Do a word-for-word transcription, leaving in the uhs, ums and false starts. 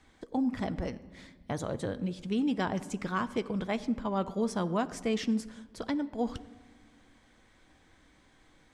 umkrempeln. Er sollte nicht weniger als die Grafik- und Rechenpower großer Workstations zu einem Bruch